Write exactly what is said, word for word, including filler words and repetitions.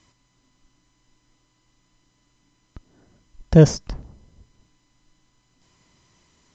Test